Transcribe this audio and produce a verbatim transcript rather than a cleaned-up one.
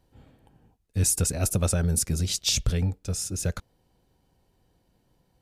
ist das Erste, was einem ins Gesicht springt. Das ist ja